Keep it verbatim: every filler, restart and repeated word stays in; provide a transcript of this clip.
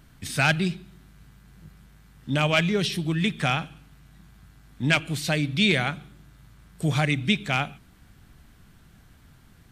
fisadi na walioshughulika na kusaidia kuharibika